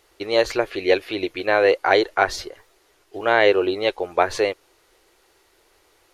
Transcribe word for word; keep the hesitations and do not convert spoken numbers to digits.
La aerolínea es la filial filipina de AirAsia, una aerolínea con base en Filipinas.